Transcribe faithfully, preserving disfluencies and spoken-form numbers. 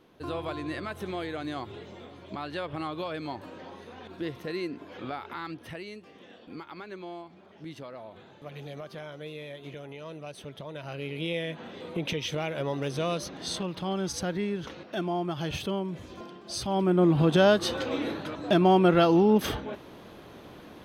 رضا ولی نعمت ما ایرانی‌ها، ملجأ و پناهگاه ما، بهترین و امن‌ترین مأمن ما بیچاره ها. ولی نعمت همه ایرانیان و سلطان حقیقی این کشور امام رضاست. سلطان سریر، امام هشتم، سامن الحجج، امام رؤوف.